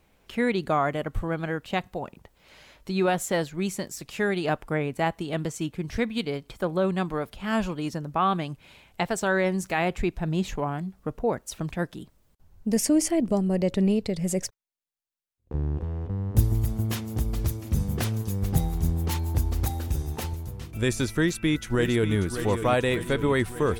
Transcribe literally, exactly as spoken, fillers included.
security guard at a perimeter checkpoint. The U S says recent security upgrades at the embassy contributed to the low number of casualties in the bombing. F S R N's Gayatri Pamishwaran reports from Turkey. The suicide bomber detonated his exp- This is Free Speech Radio News for Friday, February first.